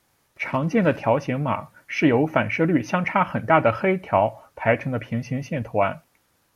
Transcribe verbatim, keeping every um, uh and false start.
常见的条形码是由反射率相差很大的黑条排成的平行线图案。